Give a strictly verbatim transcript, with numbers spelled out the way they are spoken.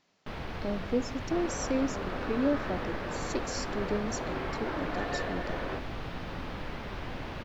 The visitor says a prayer for the six students and two adults who died.